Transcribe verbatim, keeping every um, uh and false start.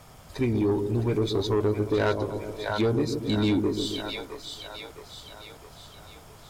Escribió numerosas obras de teatro, guiones y libros.